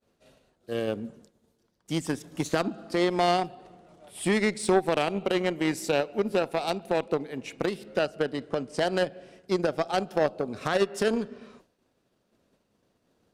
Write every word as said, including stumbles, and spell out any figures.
ähm, dieses Gesamtthema zügig so voranbringen, wie es äh, unserer Verantwortung entspricht, dass wir die Konzerne in der Verantwortung halten